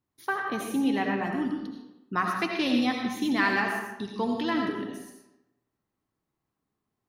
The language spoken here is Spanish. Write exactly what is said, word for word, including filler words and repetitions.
Es similar al adulto, más pequeña y sin alas y con glándulas.